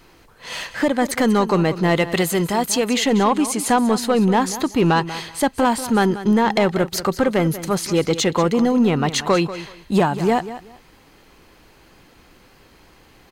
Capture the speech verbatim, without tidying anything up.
Hrvatska nogometna reprezentacija više ne ovisi samo o svojim nastupima za plasman na Europsko prvenstvo sljedeće godine u Njemačkoj, javlja